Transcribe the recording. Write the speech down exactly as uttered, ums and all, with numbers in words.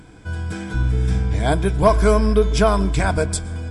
And it welcomed John Cabot